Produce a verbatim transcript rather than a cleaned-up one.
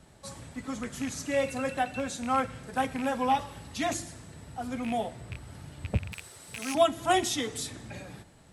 Because we're too scared to let that person know that they can level up just a little more. And we want friendships